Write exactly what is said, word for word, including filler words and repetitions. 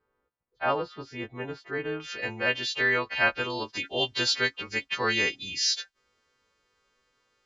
Alice was the administrative and magisterial capital of the old district of Victoria East.